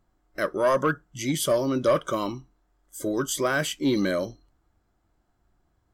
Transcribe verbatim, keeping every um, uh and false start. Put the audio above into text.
at robertgsolomon.com forward slash email